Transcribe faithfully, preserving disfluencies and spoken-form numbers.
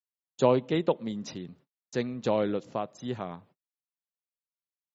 在基督面前正在律法之下。